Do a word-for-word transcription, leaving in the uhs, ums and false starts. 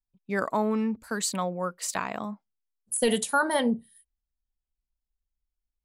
your own personal work style? So determine